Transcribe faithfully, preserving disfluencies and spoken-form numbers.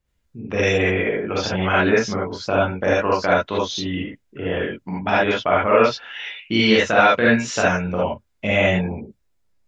de los animales, me gustan perros, gatos y eh, varios pájaros. Y estaba pensando en